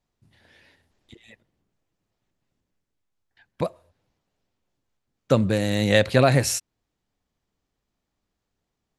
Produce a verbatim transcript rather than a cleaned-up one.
Pa- Também, é porque ela recebe.